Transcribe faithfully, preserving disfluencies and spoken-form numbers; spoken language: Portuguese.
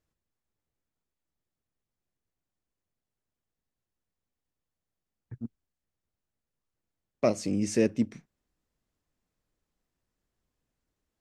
Pá, sim, isso é tipo.